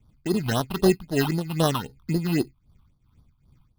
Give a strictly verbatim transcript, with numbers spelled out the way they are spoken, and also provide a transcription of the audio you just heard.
ഒരു water pipe പോകുന്നുണ്ടെന്നാണ് നിങ്ങൾ